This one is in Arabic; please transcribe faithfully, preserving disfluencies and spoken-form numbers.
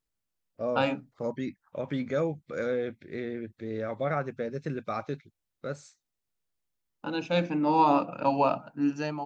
اه ايوه. فهو بي هو بيجاوب آه، ب- آه، بعبارة عن البيانات اللي بعتت له بس. انا شايف ان هو هو زي ما